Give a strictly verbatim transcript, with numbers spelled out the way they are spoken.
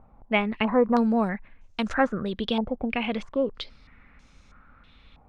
Then I heard no more, and presently began to think I had escaped.